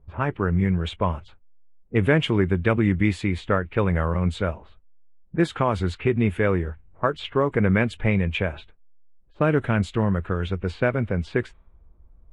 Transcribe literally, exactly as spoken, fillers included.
hyperimmune response. Eventually the W B C start killing our own cells. This causes kidney failure, heart stroke and immense pain in chest. Cytokine storm occurs at the seventh and sixth